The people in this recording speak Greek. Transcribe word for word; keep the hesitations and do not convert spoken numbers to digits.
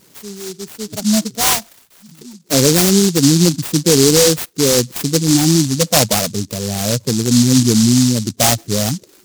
πραγματικά. Εγώ για να είμαι ειλικρινής με τους σούπερ ήρωες και τις σούπερ δυνάμεις δεν τα πάω πάρα πολύ καλά. Έχω λίγο μια γεμμένη αντιπάθεια.